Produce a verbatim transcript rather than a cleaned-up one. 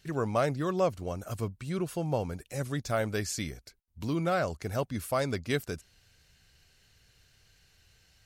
to remind your loved one of a beautiful moment every time they see it. Blue Nile can help you find the gift that